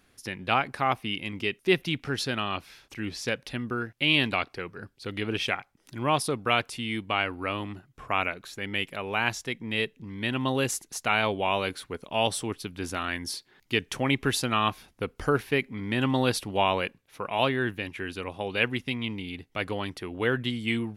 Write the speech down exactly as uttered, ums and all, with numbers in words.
instant dot coffee and get fifty percent off through September and October. So give it a shot. And we're also brought to you by Roam Products. They make elastic knit, minimalist style wallets with all sorts of designs. Get twenty percent off the perfect minimalist wallet for all your adventures. It'll hold everything you need by going to where do you